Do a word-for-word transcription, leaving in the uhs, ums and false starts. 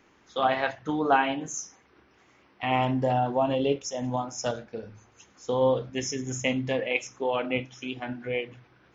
So I have two lines and uh, one ellipse and one circle. So this is the center, x coordinate three hundred,